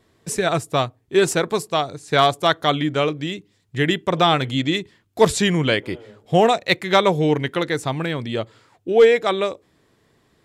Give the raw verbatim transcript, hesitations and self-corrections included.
ਸਿਆਸਤ ਆ ਇਹ ਸਿਰਫ ਸਿਆਸਤ ਅਕਾਲੀ ਦਲ ਦੀ ਜਿਹੜੀ ਪ੍ਰਧਾਨਗੀ ਦੀ ਕੁਰਸੀ ਨੂੰ ਲੈ ਕੇ। ਹੁਣ ਇੱਕ ਗੱਲ ਹੋਰ ਨਿਕਲ ਕੇ ਸਾਹਮਣੇ ਆਉਂਦੀ ਆ, ਉਹ ਇਹ ਗੱਲ